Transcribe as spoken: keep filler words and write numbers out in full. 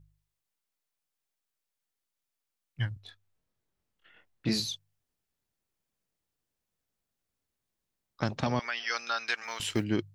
Evet. Biz ben tamamen yönlendirme usulü